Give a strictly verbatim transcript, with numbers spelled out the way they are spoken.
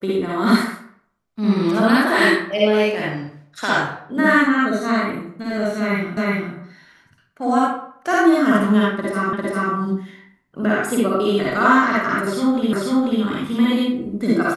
ปีเนาะ อืม แล้ วน่าจะใกล้ ๆ กัน ค่ะ น่า น่าจะใช่ น่าจะใช่ค่ะ ใช่ค่ะ เพราะว่าก็เนี่ยค่ะ ทำงานประจำ ประจำแบบ สิบ กว่าปี แต่ก็อาจ อาจจะโชคดี โชคดีหน่อยที่ไม่ได้ถึงกับ